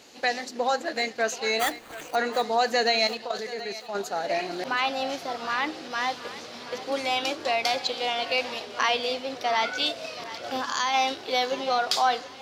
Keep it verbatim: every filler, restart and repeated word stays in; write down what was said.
Parents बहुत ज़्यादा interest ले रहे हैं और उनका बहुत ज़्यादा यानी पॉजिटिव रिस्पॉन्स आ रहा है हमें। My name is Armaan, my school name is paradise children academy. I live in Karachi. I am eleven year old.